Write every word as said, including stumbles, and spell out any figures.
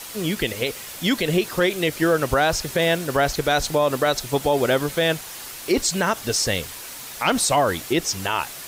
You can hate you can hate Creighton if you're a Nebraska fan, Nebraska basketball, Nebraska football, whatever fan. It's not the same. I'm sorry, it's not.